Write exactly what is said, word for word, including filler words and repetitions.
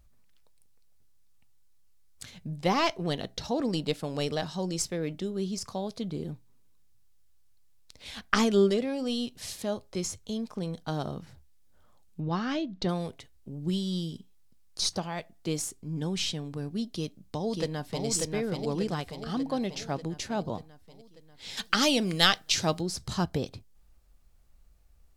That went a totally different way. Let Holy Spirit do what he's called to do. I literally felt this inkling of, why don't we start this notion where we get bold get enough bold in the spirit, where we like, I'm going to trouble trouble. I am not trouble's puppet.